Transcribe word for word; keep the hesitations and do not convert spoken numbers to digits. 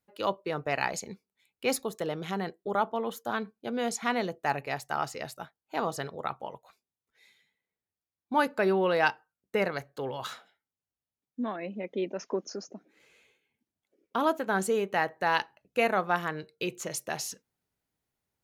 oppi on peräisin. Keskustelemme hänen urapolustaan ja myös hänelle tärkeästä asiasta, hevosen urapolku. Moikka Julia, tervetuloa. Moi ja kiitos kutsusta. Aloitetaan siitä, että kerro vähän itsestäsi.